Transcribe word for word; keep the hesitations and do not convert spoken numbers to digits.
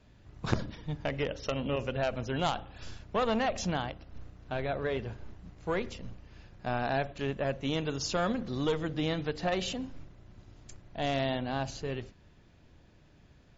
I guess. I don't know if it happens or not. Well, the next night, I got ready to preach, and uh, after at the end of the sermon, delivered the invitation, and I said, if